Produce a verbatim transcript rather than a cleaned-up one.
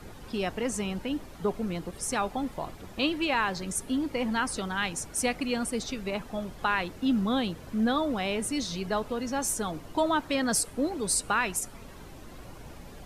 que apresentem documento oficial com foto. Em viagens internacionais, se a criança estiver com o pai e mãe, não é exigida autorização. Com apenas um dos pais,